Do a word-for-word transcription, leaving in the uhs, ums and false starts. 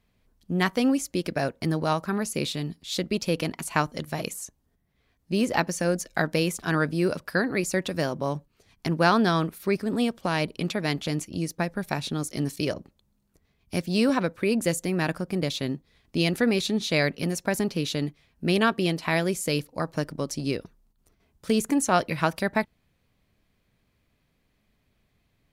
Nothing we speak about in the Well Conversation should be taken as health advice. These episodes are based on a review of current research available and well-known, frequently applied interventions used by professionals in the field. If you have a pre-existing medical condition, the information shared in this presentation may not be entirely safe or applicable to you. Please consult your healthcare practitioner